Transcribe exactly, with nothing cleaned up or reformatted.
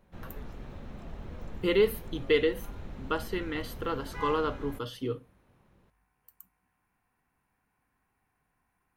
Pérez i Pérez va ser mestre d'escola de professió.